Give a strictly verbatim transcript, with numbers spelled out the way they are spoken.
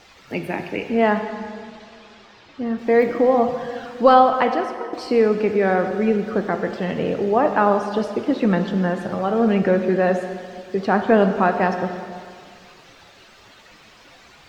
Exactly. Yeah. Yeah, very cool. Well, I just want to give you a really quick opportunity. What else, just because you mentioned this, and a lot of women go through this, we've talked about it on the podcast before.